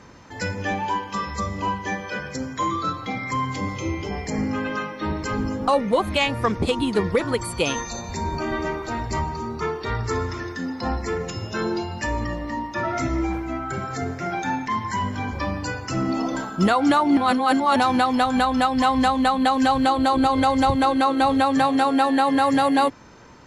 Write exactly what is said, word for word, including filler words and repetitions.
A Wolfgang from Piggy the Riblix game. No no no no no no no no no no no no no no no no no no no no no no no no no no no no no no no no.